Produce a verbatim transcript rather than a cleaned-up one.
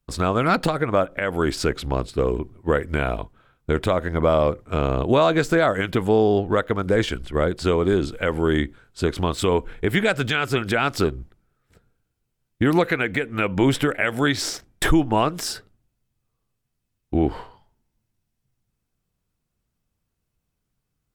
Now, they're not talking about every six months, though, right now. They're talking about, uh, well, I guess they are interval recommendations, right? So it is every six months. So if you got the Johnson and Johnson, you're looking at getting a booster every two months? Ooh.